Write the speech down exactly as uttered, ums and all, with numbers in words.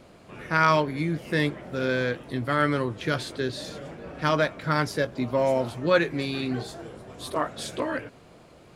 how you think the environmental justice, how that concept evolves, what it means. Start, start.